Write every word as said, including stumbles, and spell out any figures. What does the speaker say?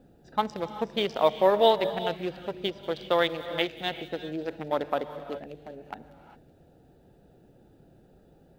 This concept of cookies are horrible. They cannot use cookies for storing information because the user can modify the cookie at any point in time.